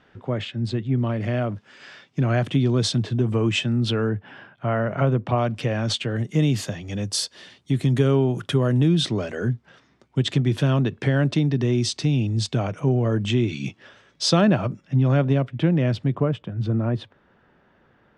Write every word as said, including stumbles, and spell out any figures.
questions that you might have, you know, after you listen to devotions or our other podcast or anything. And it's, you can go to our newsletter, which can be found at parenting todays teens dot org. Sign up, and you'll have the opportunity to ask me questions. And I